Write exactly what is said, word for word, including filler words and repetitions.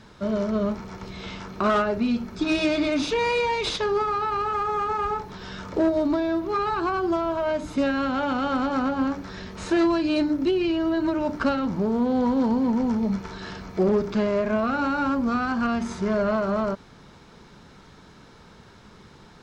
А відтіль же я йшла, умивалася своїм білим рукавом, утиралася.